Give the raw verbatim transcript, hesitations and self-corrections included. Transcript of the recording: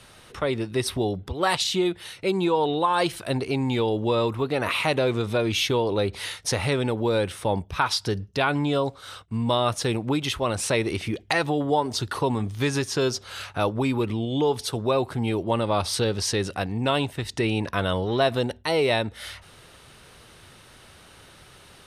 Pray that this will bless you in your life and in your world. We're going to head over very shortly to hearing a word from Pastor Daniel Martin. We just want to say that if you ever want to come and visit us, uh, we would love to welcome you at one of our services at nine fifteen and eleven a m